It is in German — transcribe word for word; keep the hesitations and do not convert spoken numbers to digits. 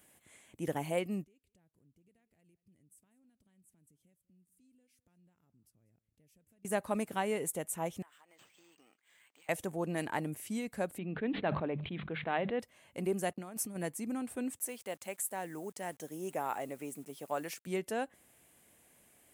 Die drei Helden Dick, Duck und Diggeduck erlebten in zweihundertdreiundzwanzig Heften viele spannende Abenteuer. Der Schöpfer dieser Comicreihe ist der Zeichner Hannes Hegen. Die Hefte wurden in einem vielköpfigen Künstlerkollektiv gestaltet, in dem seit neunzehnhundertsiebenundfünfzig der Texter Lothar Dreger eine wesentliche Rolle spielte.